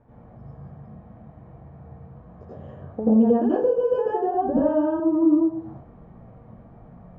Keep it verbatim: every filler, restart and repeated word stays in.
У меня да-да-да-да-да-да.